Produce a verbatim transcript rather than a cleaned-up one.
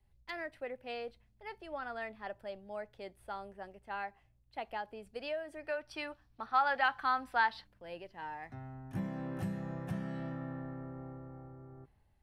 and our Twitter page. And if you want to learn how to play more kids' songs on guitar, check out these videos or go to mahalo dot com slash play guitar.